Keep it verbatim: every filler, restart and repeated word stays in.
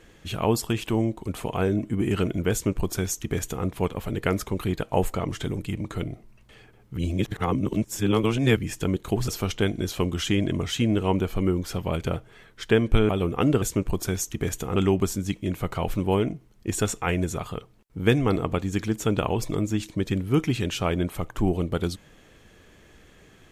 Ausrichtung und vor allem über Ihren Investmentprozess die beste Antwort auf eine ganz konkrete Aufgabenstellung geben können. Wie haben uns Nevis, damit großes Verständnis vom Geschehen im Maschinenraum der Vermögensverwalter, Stempel und andere Investmentprozess die beste Lobes-Insignien verkaufen wollen, ist das eine Sache. Wenn man aber diese glitzernde Außenansicht mit den wirklich entscheidenden Faktoren bei der